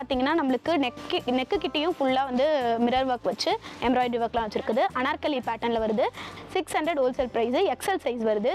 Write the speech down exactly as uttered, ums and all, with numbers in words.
பார்த்தீங்கன்னா நம்மளுக்கு neck neck கிட்டேயும் ஃபுல்லாக வந்து மிரர் ஒர்க் வச்சு எம்ப்ராய்டரி ஒர்க்லாம் வச்சுருக்குது. அனார்கலி பேட்டர்னில் வருது. Six hundred wholesale price. XL size வருது.